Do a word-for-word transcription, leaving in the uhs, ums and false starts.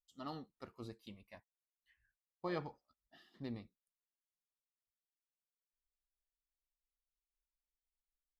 ma non per cose chimiche. Poi dopo... Dimmi.